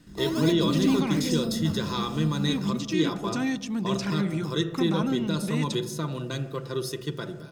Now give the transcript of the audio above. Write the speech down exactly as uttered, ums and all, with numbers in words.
ଏଭଳି ଅନେକ କିଛି ଅଛି ଯାହା ଆମେମାନେ ଧରତୀ ଆବା ଅର୍ଥାତ୍ ଧରିତ୍ରୀର ପିତା ସମ ବିର୍ସା ମୁଣ୍ଡାଙ୍କ ଠାରୁ ଶିଖିପାରିବା।